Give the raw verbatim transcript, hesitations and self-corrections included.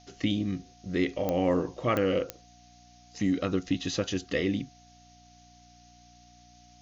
theme, there are quite a few other features such as daily